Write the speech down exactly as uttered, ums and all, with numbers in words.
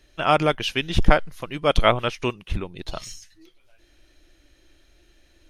Steinadler Geschwindigkeiten von über dreihundert Stundenkilometern.